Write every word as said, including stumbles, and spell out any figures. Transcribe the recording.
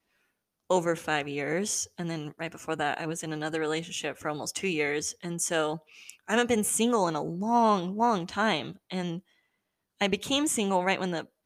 over five years. And then right before that, I was in another relationship for almost two years. And so I haven't been single in a long, long time. And I became single right when the